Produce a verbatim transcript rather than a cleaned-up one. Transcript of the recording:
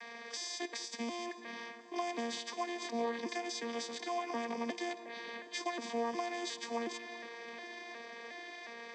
minus twenty-four, you can see this is going on again. twenty-four minus twenty.